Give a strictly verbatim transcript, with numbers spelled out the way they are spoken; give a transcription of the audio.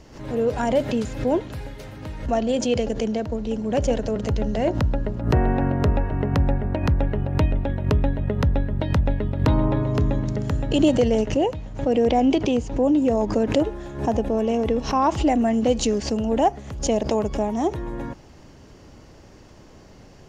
ഒരു അര ടീസ്പൂൺ വലിയ ജീരകത്തിൻ്റെ പൊടിയും കൂടെ ചേർത്ത് കൊടുത്തിട്ടുണ്ട്. ഇനി ഇതിലേക്ക് ഒരു രണ്ട് ടീസ്പൂൺ യോഗേർട്ടും അതുപോലെ ഒരു ഹാഫ് ലെമണിൻ്റെ ജ്യൂസും കൂടെ ചേർത്ത് കൊടുക്കുകയാണ്.